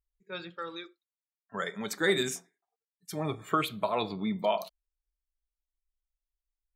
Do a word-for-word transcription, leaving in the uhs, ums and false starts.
Cozy for a loop. Right. And what's great is it's one of the first bottles we bought.